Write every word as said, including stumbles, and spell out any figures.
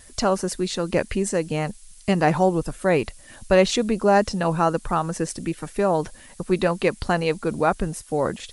tells us we shall get Pisa again, and I hold with afraid. But I should be glad to know how the promise is to be fulfilled if we don't get plenty of good weapons forged.